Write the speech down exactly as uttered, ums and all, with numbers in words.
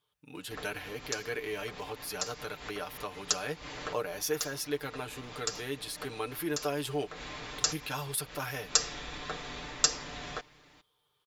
مجھے ڈر ہے کہ اگر اے آئی بہت زیادہ ترقی یافتہ ہو جائے اور ایسے فیصلے کرنا شروع کر دے جس کے منفی نتائج ہوں تو پھر کیا ہو سکتا ہے۔